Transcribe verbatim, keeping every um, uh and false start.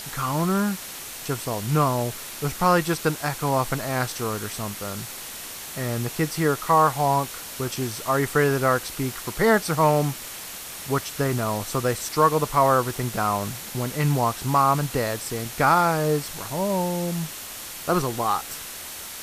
Counter? Chip's all, no, it was probably just an echo off an asteroid or something. And the kids hear a car honk, which is Are You Afraid of the Dark speak for parents are home, which they know, so they struggle to power everything down. When in walks Mom and Dad saying, guys, we're home. That was a lot.